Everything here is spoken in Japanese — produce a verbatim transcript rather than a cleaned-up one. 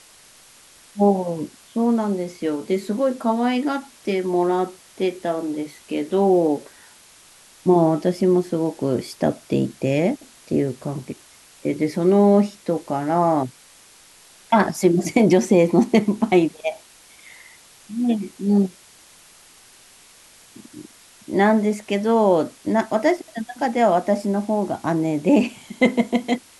そう、そうなんですよ。で、すごい可愛がってもらってたんですけど、まあ私もすごく慕っていてっていう関係で、で、その人から、あ、すいません、女性の先輩で。ね、うん、なんですけど、な、私の中では私の方が姉で